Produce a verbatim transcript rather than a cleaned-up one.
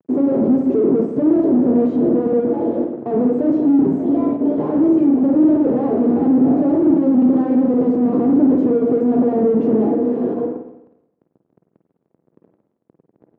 World history with so much information available uh, with such ease. Obviously, the way of the world, and, and to also believe we can argue that there's no harmful materials, there's nothing on the internet.